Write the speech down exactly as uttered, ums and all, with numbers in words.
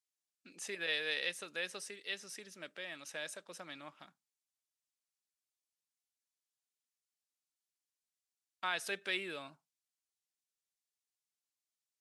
Mm, sí, de de esos de esos sí esos siris me pegan, o sea, esa cosa me enoja. Ah, estoy pedido.